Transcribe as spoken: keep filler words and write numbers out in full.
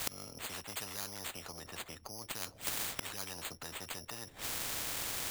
Što se tiče zamjenskih obiteljskih kuća, izgrađene su pedeset četiri